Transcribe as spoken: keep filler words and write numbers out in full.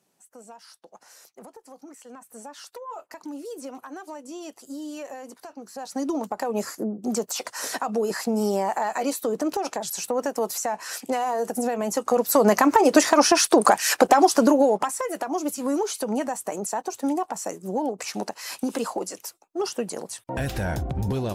За что? Вот эта вот мысль «нас-то за что», как мы видим, она владеет и депутатам Государственной Думы, пока у них деточек обоих не арестуют. Им тоже кажется, что вот эта вот вся так называемая антикоррупционная кампания – это очень хорошая штука, потому что другого посадят, а может быть его имущество мне достанется. А то, что меня посадят, в голову почему-то не приходит. Ну, что делать? Это было